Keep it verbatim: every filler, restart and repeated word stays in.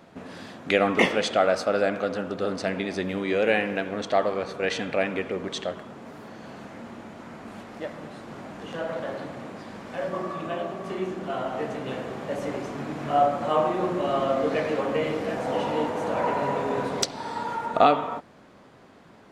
get on to a fresh start. As far as I'm concerned, twenty seventeen is a new year, and I'm going to start off fresh and try and get to a good start. Yeah. Tushar, I had a good series uh, against India, Test series. Uh, how do you uh, look at the one day, especially starting in the new year? Uh,